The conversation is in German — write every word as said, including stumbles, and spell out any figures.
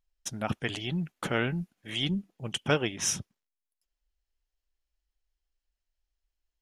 nach Berlin, Köln, Wien und Paris.